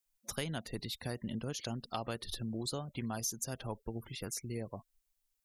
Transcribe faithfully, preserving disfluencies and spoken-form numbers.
Trainertätigkeiten in Deutschland arbeitete Moser die meiste Zeit hauptberuflich als Lehrer.